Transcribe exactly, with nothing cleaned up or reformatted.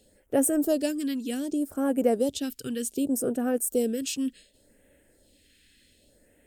dass im vergangenen Jahr die Frage der Wirtschaft und des Lebensunterhalts der Menschen